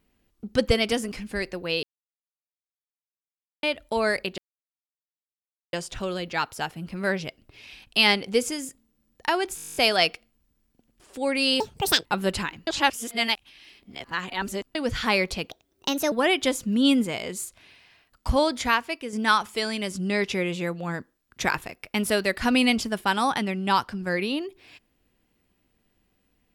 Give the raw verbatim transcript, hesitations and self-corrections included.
but then it doesn't convert the way it, or it just totally drops off in conversion. And this is, I would say, like forty percent of the time with higher ticket. And so what it just means is cold traffic is not feeling as nurtured as your warm traffic. And so they're coming into the funnel and they're not converting.